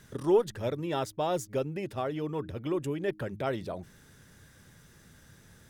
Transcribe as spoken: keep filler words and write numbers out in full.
રોજ ઘરની આસપાસ ગંદી થાળીઓનો ઢગલો જોઈને કંટાળી જાઉં.